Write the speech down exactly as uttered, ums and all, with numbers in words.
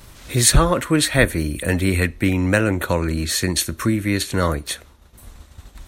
His heart was heavy, and he had been melancholy since the previous night.